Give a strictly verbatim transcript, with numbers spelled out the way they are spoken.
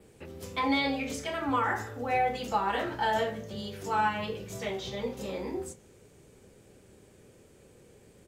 And then you're just gonna mark where the bottom of the fly extension ends.